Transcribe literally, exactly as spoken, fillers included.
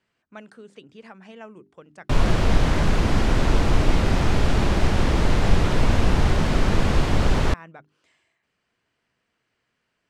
มันคือสิ่งที่ทำให้เราหลุดพ้นจากการแบบ